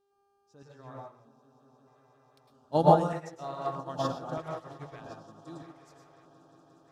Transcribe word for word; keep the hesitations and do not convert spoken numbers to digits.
Says you're on. All my hits, uh, Marshall.